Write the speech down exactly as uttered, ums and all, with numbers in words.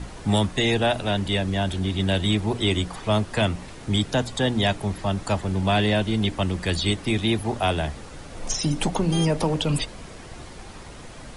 Mompera randia miandro ny Rinarivo Eric Franka mitatitra ny ako mifanokafano omaly ary ny mpanao gazety Rivo Alain. Tsy tokony atao ohatran'ny